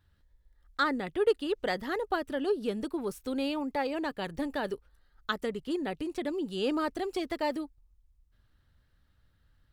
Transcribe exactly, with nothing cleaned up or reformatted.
ఆ నటుడికి ప్రధాన పాత్రలు ఎందుకు వస్తూనే ఉంటాయో నాకర్థం కాదు. అతడికి నటించడం ఏమాత్రం చేతకాదు.